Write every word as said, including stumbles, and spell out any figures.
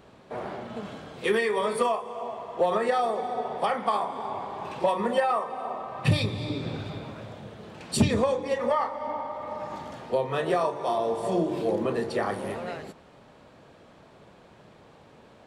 因为我们说我们要环保，我们要拼气候变化，我们要保护我们的家园。